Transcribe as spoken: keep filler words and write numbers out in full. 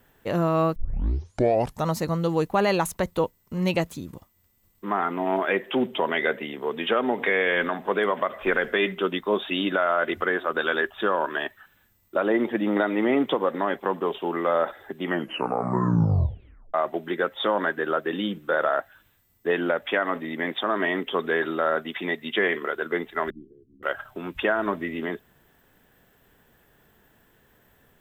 uh, portano secondo voi? Qual è l'aspetto negativo? Ma no, è tutto negativo. Diciamo che non poteva partire peggio di così la ripresa delle elezioni. La lente di ingrandimento per noi è proprio sul dimensionamento. La pubblicazione della delibera del piano di dimensionamento del, di fine dicembre, del ventinove dicembre. Un piano di dimensionamento